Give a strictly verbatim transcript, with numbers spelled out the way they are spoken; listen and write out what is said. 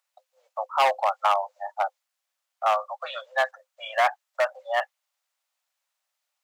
ที่เขาเข้าก่อนเราเนี่ยครับเราเราก็อยู่ที่นั่นถึงปีละแล้วทีเนี้ย